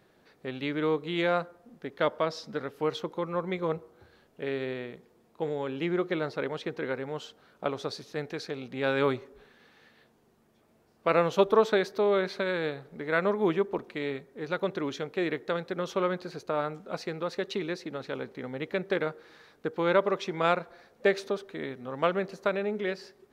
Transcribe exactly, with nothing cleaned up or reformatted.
El libro guía de capas de refuerzo con hormigón, eh, como el libro que lanzaremos y entregaremos a los asistentes el día de hoy. Para nosotros esto es eh, de gran orgullo porque es la contribución que directamente no solamente se está haciendo hacia Chile, sino hacia Latinoamérica entera, de poder aproximar textos que normalmente están en inglés